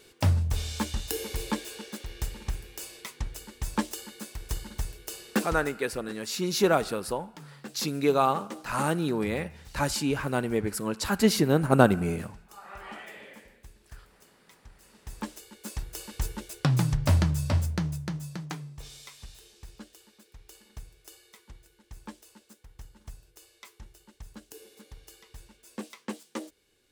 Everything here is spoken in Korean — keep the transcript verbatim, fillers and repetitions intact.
하나님께서는요 신실하셔서 징계가 다한 이후에 다시 하나님의 백성을 찾으시는 하나님이에요.